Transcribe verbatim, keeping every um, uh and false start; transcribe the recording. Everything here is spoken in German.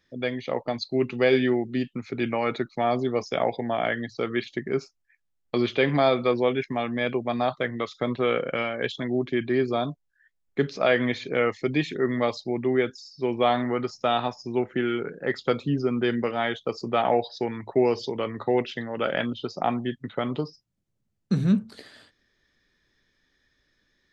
denke ich, auch ganz gut Value bieten für die Leute quasi, was ja auch immer eigentlich sehr wichtig ist. Also ich denke mal, da sollte ich mal mehr drüber nachdenken. Das könnte äh, echt eine gute Idee sein. Gibt es eigentlich äh, für dich irgendwas, wo du jetzt so sagen würdest, da hast du so viel Expertise in dem Bereich, dass du da auch so einen Kurs oder ein Coaching oder ähnliches anbieten könntest? Mhm.